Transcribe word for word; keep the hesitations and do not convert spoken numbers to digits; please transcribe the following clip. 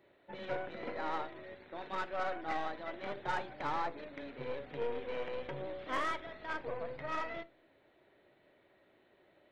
তোমার নয়নে তাই চাই ফিরে ফিরে।